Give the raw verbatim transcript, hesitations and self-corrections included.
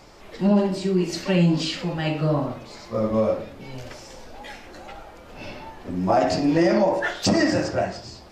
Mon Dieu is French for my God. For God. Yes. In the mighty name of Jesus Christ.